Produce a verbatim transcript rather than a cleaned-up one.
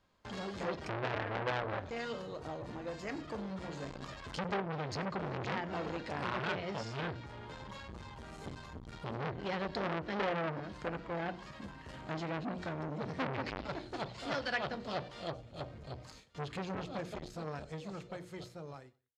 Té el, el magatzem com un museu. Quin té el magatzem com un museu? Ah, el Ricard. Què és? I ara tot, allò, però clar, els gegants no caben. I el drac tampoc. Però és que és un espai festa laic.